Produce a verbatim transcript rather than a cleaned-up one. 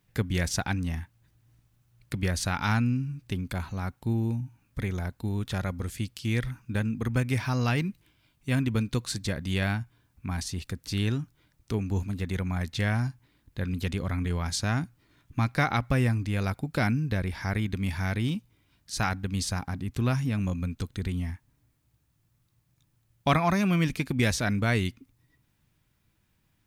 kebiasaannya. Kebiasaan, tingkah laku, perilaku, cara berpikir, dan berbagai hal lain yang dibentuk sejak dia masih kecil, tumbuh menjadi remaja, dan menjadi orang dewasa, maka apa yang dia lakukan dari hari demi hari, saat demi saat itulah yang membentuk dirinya. Orang-orang yang memiliki kebiasaan baik